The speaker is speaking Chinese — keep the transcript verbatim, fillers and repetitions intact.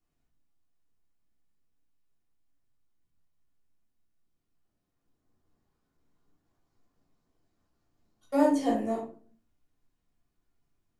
赚钱的。